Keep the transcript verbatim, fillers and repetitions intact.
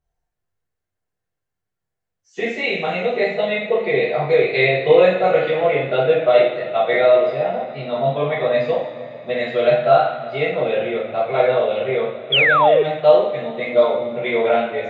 Sí, sí, imagino que es también porque, aunque eh, toda esta región oriental del país está pegada al océano y no conforme con eso, Venezuela está lleno de ríos, está plagado de ríos. Creo que no hay un estado que no tenga un río grande